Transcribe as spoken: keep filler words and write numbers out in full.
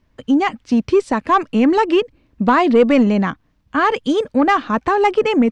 ᱤᱧᱟᱹᱜ ᱪᱤᱴᱷᱤ ᱥᱟᱠᱟᱢ ᱮᱢ ᱞᱟᱹᱜᱤᱫ ᱵᱟᱭ ᱨᱮᱵᱮᱱ ᱞᱮᱱᱟ ᱟᱨ ᱤᱧ ᱚᱱᱟ ᱦᱟᱛᱟᱣ ᱞᱟᱹᱜᱤᱫ ᱮ ᱢᱮᱛᱟᱫᱤᱧᱟ ᱾